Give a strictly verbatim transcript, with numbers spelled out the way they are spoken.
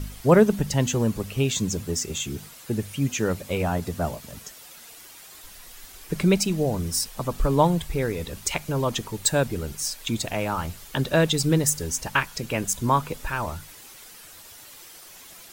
What are the potential implications of this issue for the future of A I development? The committee warns of a prolonged period of technological turbulence due to A I and urges ministers to act against market power.